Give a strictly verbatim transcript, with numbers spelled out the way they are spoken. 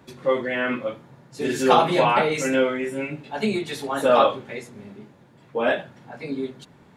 program of so digital copy clock and paste for no reason. I think you just wanted so, to copy and paste maybe. What? I think you